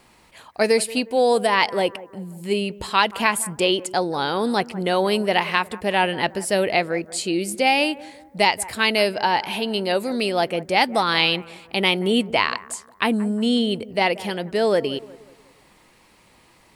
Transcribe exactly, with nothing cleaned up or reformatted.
Or there's people that like the podcast date alone, like knowing that I have to put out an episode every Tuesday, that's kind of uh, hanging over me like a deadline, and I need that. I need that accountability.